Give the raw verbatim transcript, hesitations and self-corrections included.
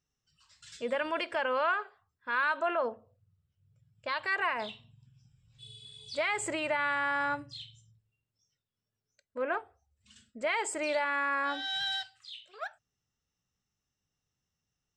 इधर मुड़ी करो। हाँ बोलो, क्या कर रहा है? जय श्री राम बोलो, जय श्री राम।